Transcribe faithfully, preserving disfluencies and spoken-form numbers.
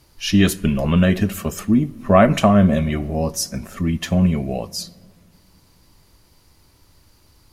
She has been nominated for three Primetime Emmy Awards and three Tony Awards.